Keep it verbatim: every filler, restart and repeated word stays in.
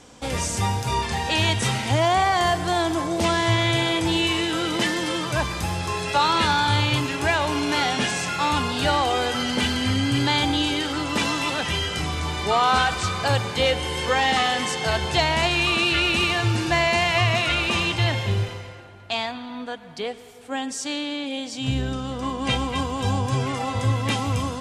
It's heaven when you find romance on your menu. What a difference a day made, and the difference is you.